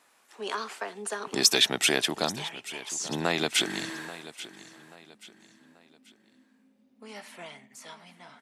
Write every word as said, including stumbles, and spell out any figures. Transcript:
Jesteśmy przyjaciółkami? Najlepszymi.